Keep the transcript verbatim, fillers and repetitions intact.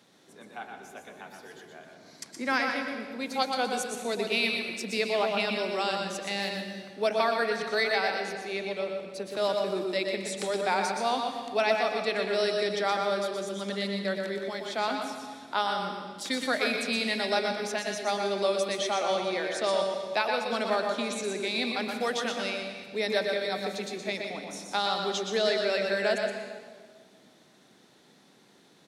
impact the second half surge you had? You know, I think we talked about this before the game, to be able to handle runs, and what Harvard is great at is be able to, to fill up the hoop. They can score the basketball. What I thought we did a really good job was, was limiting their three-point shots. Um, two for eighteen and eleven percent is probably the lowest they shot all year. So that was one of our keys to the game. Unfortunately, we ended up giving up fifty-two paint points, um, which really, really hurt us.